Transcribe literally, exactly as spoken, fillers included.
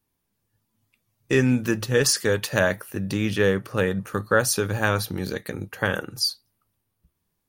In the discotheque the D J played progressive house music and trance.